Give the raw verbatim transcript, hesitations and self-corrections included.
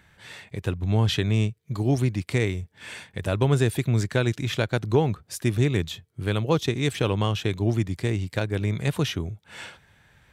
את אלבומו השני, Groovy Decay. את האלבום הזה הפיק מוזיקלית איש להקת גונג, סטיב הילג', ולמרות שאי אפשר לומר שגרובי דיקיי היכה גלים איפשהו,